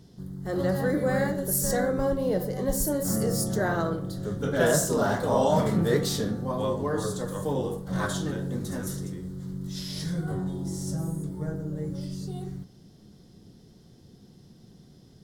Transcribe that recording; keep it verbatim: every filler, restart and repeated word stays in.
And everywhere the ceremony of innocence is drowned. The best lack all conviction, while the worst are full of passionate intensity. Surely some revelation.